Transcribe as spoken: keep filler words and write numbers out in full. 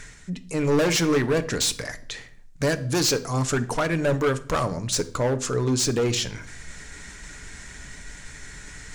In leisurely retrospect, that visit offered quite a number of problems that called for elucidation.